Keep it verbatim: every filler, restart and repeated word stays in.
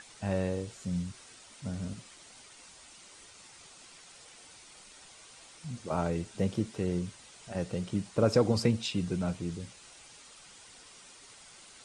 É, sim. Aham. Vai, tem que ter. É, tem que trazer algum sentido na vida.